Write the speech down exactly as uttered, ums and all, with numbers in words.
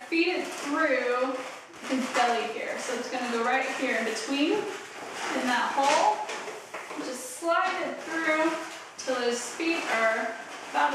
Feed it through his belly here. So it's going to go right here in between, in that hole. Just slide it through till his feet are